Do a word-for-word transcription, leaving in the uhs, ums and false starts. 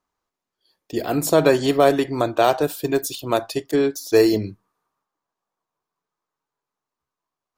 Die Anzahl der jeweiligen Mandate findet sich im Artikel Sejm.